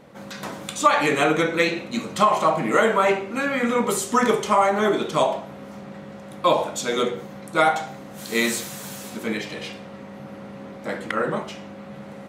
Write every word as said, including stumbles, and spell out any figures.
Slightly inelegantly, you can toss it up in your own way, maybe a little bit sprig of thyme over the top. Oh, that's so good. That is the finished dish. Thank you very much.